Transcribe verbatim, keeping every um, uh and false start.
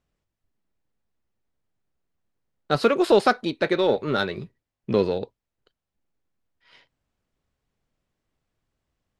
あ、それこそさっき言ったけど、うん、あ、何どうぞ。